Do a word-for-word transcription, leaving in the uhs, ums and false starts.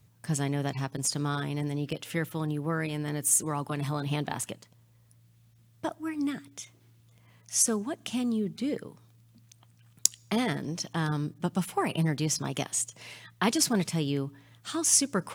because I know that happens to mine. And then you get fearful and you worry, and then it's we're all going to hell in a handbasket. But we're not. So what can you do? And, um, but before I introduce my guest, I just want to tell you how super cool